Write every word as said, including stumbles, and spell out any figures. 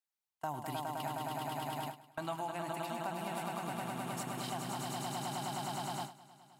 och dricka. Men de vågar inte klippa ner för